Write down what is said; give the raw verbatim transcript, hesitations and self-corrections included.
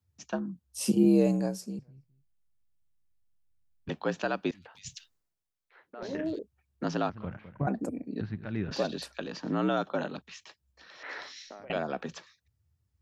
¿Está? Sí, venga, sí. Le cuesta la pista. No, mentira. No se la va a cobrar. ¿Cuánto? Yo soy cálido. Yo soy cálido. No le va a cobrar la pista. Cobrar la pista.